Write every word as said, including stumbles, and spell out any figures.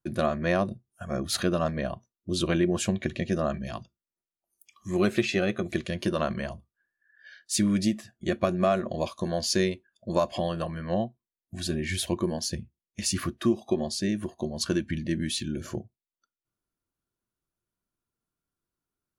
Vous êtes dans la merde, ah bah vous serez dans la merde. Vous aurez l'émotion de quelqu'un qui est dans la merde. Vous réfléchirez comme quelqu'un qui est dans la merde. Si vous vous dites, il n'y a pas de mal, on va recommencer, on va apprendre énormément, vous allez juste recommencer. Et s'il faut tout recommencer, vous recommencerez depuis le début s'il le faut.